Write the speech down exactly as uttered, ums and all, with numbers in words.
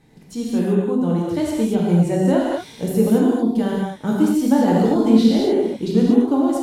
locaux dans les treize pays organisateurs. C'est vraiment donc un, un festival à grande échelle et je me demande comment est-ce